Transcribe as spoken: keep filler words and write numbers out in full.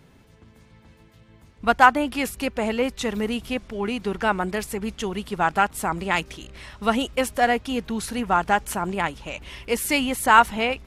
बता दें कि इसके पहले चिरमिरी के पोड़ी दुर्गा मंदिर से भी चोरी की वारदात सामने आई थी। वहीं इस तरह की ये दूसरी वारदात सामने आई है। इससे ये साफ है